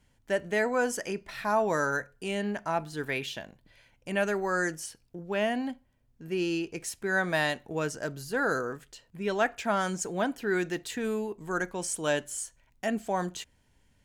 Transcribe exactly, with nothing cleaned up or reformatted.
that there was a power in observation. In other words, when the experiment was observed, the electrons went through the two vertical slits and formed two.